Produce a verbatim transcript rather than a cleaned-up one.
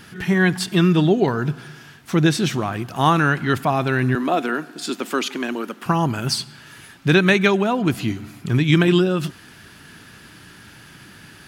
Parents in the Lord, for this is right. Honor your father and your mother. This is the first commandment with a promise, that it may go well with you and that you may live